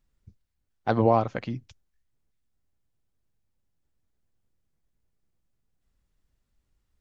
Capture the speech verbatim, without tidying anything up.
حابب اعرف اكيد.